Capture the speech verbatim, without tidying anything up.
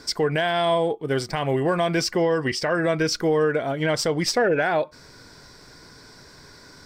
Discord now. There was a time when we weren't on Discord. We started on Discord. Uh, you know, so we started out